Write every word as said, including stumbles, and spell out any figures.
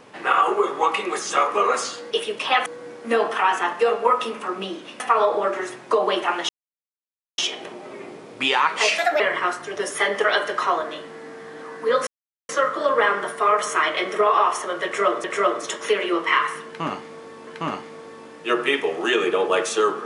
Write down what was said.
Now we're working with Cerberus? If you can't... No, Praza, you're working for me. Follow orders, go wait on the ship. Biatch? Head to the warehouse through the center of the colony. We'll circle around the far side and draw off some of the drones, the drones to clear you a path. Hmm. Hmm. Your people really don't like Cerberus.